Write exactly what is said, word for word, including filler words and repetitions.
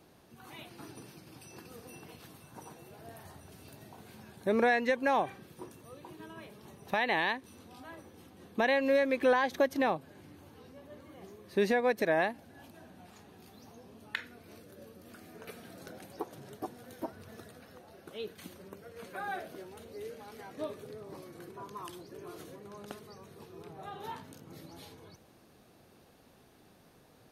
Em rồi anjep no. Fine ah? Mari nuwe మీకు last కి వచ్చినావు చూసాక వచ్చిరా ఏయ్